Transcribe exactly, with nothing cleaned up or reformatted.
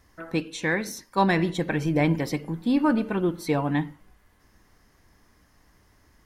Pictures come vicepresidente esecutivo di produzione.